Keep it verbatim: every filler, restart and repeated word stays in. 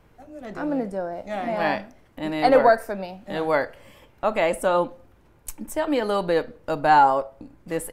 I'm gonna do I'm it. I'm gonna do it. Yeah. yeah. Right. And, it, and it worked for me. Yeah. It worked. Okay, so tell me a little bit about this